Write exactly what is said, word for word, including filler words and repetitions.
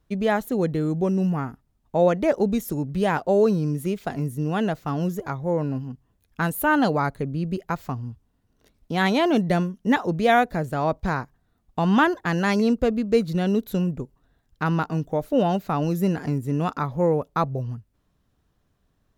bibi ase wɔ dawurubɔ no mu a ɔwɔ dɛ obi sɛ obi a ɔwɔ nyimdze fa nzinwa na fahodzi ahorow no ho ansa na waka bibi afa ho. Yɛanyɛ no dam na obiara ka dza ɔpɛ a ɔman anaa nyimpa bi begyina no tum do ama nkurɔfo wɔn fahodzi na nzinwa ahorow abɔ hon.